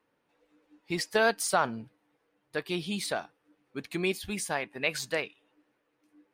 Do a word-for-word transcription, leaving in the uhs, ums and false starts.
His third son, Takehisa, would commit suicide the next day.